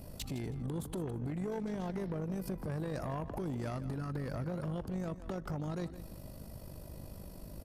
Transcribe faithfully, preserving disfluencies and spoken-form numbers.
दोस्तों वीडियो में आगे बढ़ने से पहले आपको याद दिला दे, अगर आपने अब तक हमारे